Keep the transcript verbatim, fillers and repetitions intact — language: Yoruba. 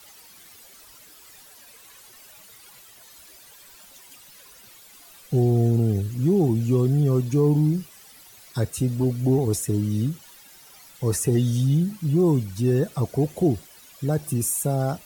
Oòrùn yóò yọ ní Ọjọ́rú àti gbogbo ọ̀sẹ̀ yìí. Ọ̀sẹ̀ yìí yóò jẹ́ àkókò láti sá